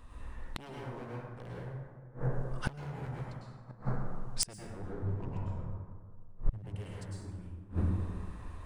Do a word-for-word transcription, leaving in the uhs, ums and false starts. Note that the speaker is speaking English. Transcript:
said the Lord, and began to weep.